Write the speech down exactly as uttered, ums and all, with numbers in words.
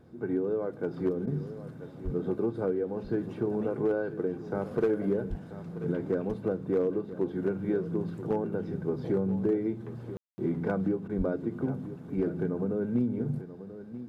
Periodo de vacaciones, nosotros habíamos hecho una rueda de prensa previa en la que habíamos planteado los posibles riesgos con la situación de eh, cambio climático y el fenómeno del Niño.